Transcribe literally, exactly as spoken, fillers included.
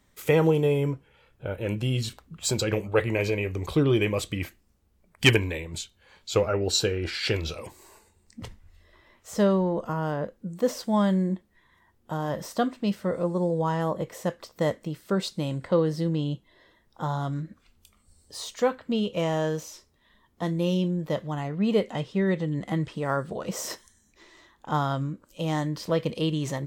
family name, uh, and these, since I don't recognize any of them clearly, they must be given names. So I will say Shinzo. So uh, this one uh, stumped me for a little while, except that the first name, Koizumi, um, struck me as a name that when I read it, I hear it in an N P R voice. Um, and like an eighties N